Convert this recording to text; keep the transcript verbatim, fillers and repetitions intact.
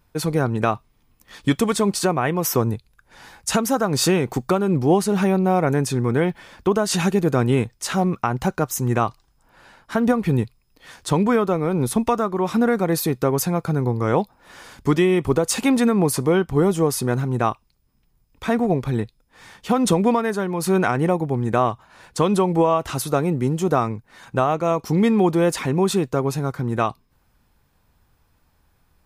소개합니다. 유튜브 청취자 마이머스원님. 참사 당시 국가는 무엇을 하였나라는 질문을 또다시 하게 되다니 참 안타깝습니다. 한병표님. 정부 여당은 손바닥으로 하늘을 가릴 수 있다고 생각하는 건가요? 부디 보다 책임지는 모습을 보여주었으면 합니다. 팔구공팔님. 현 정부만의 잘못은 아니라고 봅니다. 전 정부와 다수당인 민주당, 나아가 국민 모두의 잘못이 있다고 생각합니다.